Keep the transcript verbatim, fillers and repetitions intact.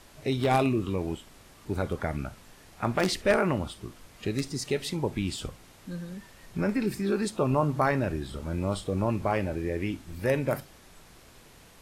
ε, για άλλους λόγους που θα το κάμνα. Αν πάει πέραν όμως του και δεις τη σκέψη από πίσω, mm-hmm. να αντιληφθείς ότι στο non-binary ζώμα, ενώ στο non-binary, δηλαδή δεν τα